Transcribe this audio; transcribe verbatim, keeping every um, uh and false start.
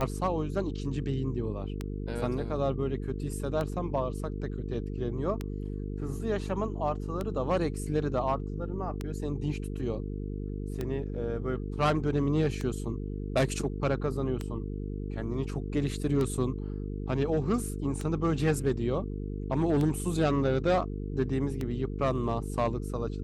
Bağırsağı o yüzden ikinci beyin diyorlar. Evet, Sen evet. ne kadar böyle kötü hissedersen bağırsak da kötü etkileniyor. Hızlı yaşamın artıları da var, eksileri de. Artıları ne yapıyor? Seni dinç tutuyor. Seni e, böyle prime dönemini yaşıyorsun. Belki çok para kazanıyorsun. Kendini çok geliştiriyorsun. Hani o hız insanı böyle cezbediyor. Ama olumsuz yanları da dediğimiz gibi yıpranma, sağlıksal açıdan